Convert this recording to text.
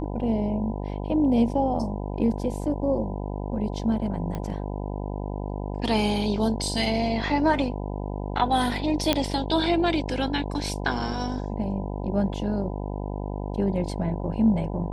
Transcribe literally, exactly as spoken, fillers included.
그래. 힘내서 일지 쓰고 우리 주말에 만나자. 그래, 이번 주에 할 말이, 아마 일주일에 있으면 또 할 말이 늘어날 것이다. 그래. 이번 주 기운 잃지 말고 힘내고.